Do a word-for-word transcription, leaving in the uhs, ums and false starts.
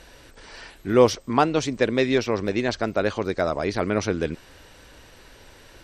Los mandos intermedios, los Medinas Cantalejos de cada país, al menos el del